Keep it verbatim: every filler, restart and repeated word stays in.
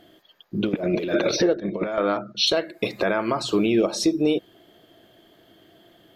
Durante la tercera temporada, Jack estará más unido a Sydney.